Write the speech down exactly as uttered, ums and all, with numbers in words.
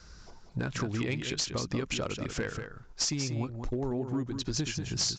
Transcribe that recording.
naturally anxious about the upshot of the affair, seeing what poor old Reuben's position is.